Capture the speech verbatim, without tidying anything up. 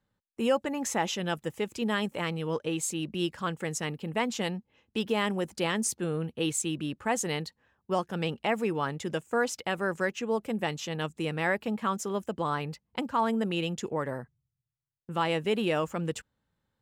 The opening session of the fifty-ninth Annual A C B Conference and Convention began with Dan Spoon, A C B President, welcoming everyone to the first-ever virtual convention of the American Council of the Blind and calling the meeting to order. Via video from the